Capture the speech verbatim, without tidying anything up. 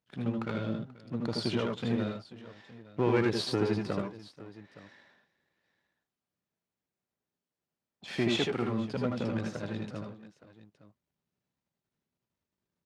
que nunca, nunca surgiu a oportunidade. Vou ver esses dois então. Ficha a pergunta, manda uma mensagem então.